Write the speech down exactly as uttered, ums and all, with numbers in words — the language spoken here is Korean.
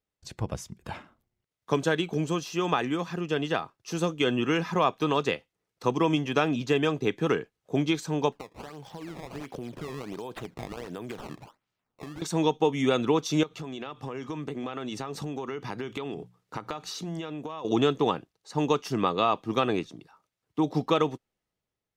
짚어봤습니다. 검찰이 공소시효 만료 하루 전이자 추석 연휴를 하루 앞둔 어제 더불어민주당 이재명 대표를 공직선거법상 허위허위 공표 혐의로 재판에 넘겼습니다. 공직선거법 위반으로 징역형이나 벌금 백만 원 이상 선고를 받을 경우 각각 십 년과 오 년 동안 선거 출마가 불가능해집니다. 또 국가로부터